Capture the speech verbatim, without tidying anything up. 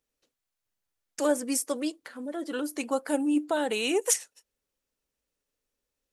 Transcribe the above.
¿Tú has visto mi cámara? Yo los tengo acá en mi pared.